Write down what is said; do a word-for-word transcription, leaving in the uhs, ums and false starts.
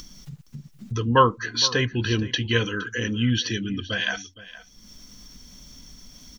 The merc stapled him together and used him in the bath.